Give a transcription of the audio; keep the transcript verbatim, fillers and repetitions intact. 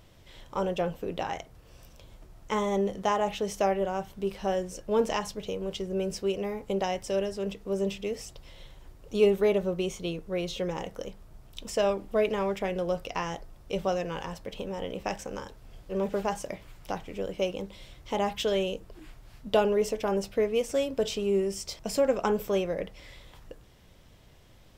on a junk food diet. And that actually started off because once aspartame, which is the main sweetener in diet sodas, was introduced, the rate of obesity raised dramatically. So right now we're trying to look at if whether or not aspartame had any effects on that. And my professor, Doctor Julie Fagan, had actually done research on this previously, but she used a sort of unflavored